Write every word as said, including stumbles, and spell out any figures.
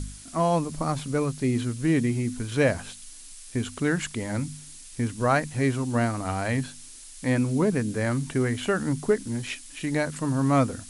all the possibilities of beauty he possessed, his clear skin, his bright hazel brown eyes, and wedded them to a certain quickness she got from her mother.